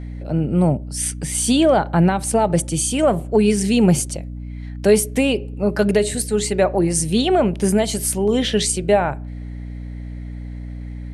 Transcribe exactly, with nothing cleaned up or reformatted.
ну, сила, она в слабости, сила в уязвимости. То есть ты, когда чувствуешь себя уязвимым, ты, значит, слышишь себя.